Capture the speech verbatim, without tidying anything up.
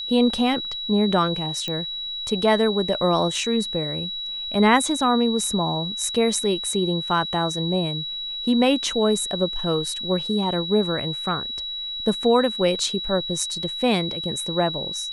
He encamped near Doncaster, together with the Earl of Shrewsbury, and as his army was small, scarcely exceeding five thousand men, he made choice of a post where he had a river in front, the ford of which he purposed to defend against the rebels.